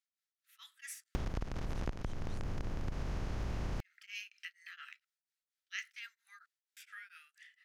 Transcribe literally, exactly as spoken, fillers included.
Focus on day and night. Let them work through